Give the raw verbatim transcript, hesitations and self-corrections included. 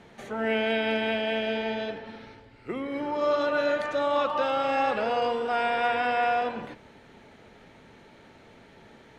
Friend, who would have thought that a lamb